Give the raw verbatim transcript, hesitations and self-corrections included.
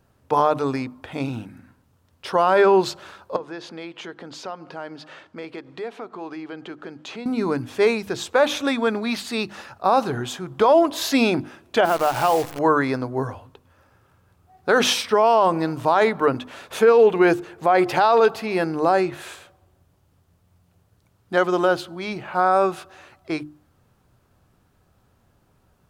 bodily pain. Trials of this nature can sometimes make it difficult even to continue in faith, especially when we see others who don't seem to have a health worry in the world. They're strong and vibrant, filled with vitality and life. Nevertheless, we have a